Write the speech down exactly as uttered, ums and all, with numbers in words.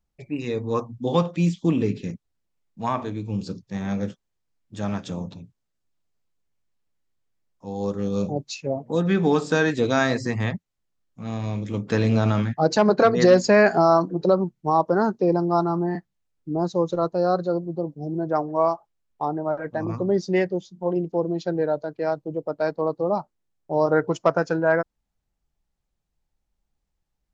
भी है, बहुत बहुत पीसफुल लेक है। वहां पे भी घूम सकते हैं अगर जाना चाहो तो। और अच्छा। और भी बहुत सारी जगह ऐसे हैं, अ, मतलब तेलंगाना में। अच्छा मतलब मेरे जैसे अ, मतलब वहां पे ना तेलंगाना में मैं सोच रहा था यार, जब उधर घूमने जाऊंगा आने वाले टाइम में, तो हाँ मैं इसलिए तो उससे थोड़ी इन्फॉर्मेशन ले रहा था कि यार तुझे पता है थोड़ा थोड़ा, और कुछ पता चल जाएगा।